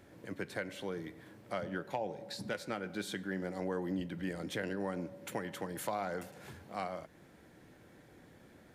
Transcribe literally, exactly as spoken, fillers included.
and potentially uh, your colleagues. That's not a disagreement on where we need to be on January first, twenty twenty-five. Uh,